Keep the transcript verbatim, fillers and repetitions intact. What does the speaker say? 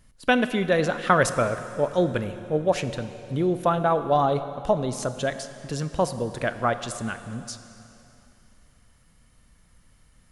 Spend a few days at Harrisburg, or Albany, or Washington, and you will find out why, upon these subjects, it is impossible to get righteous enactments.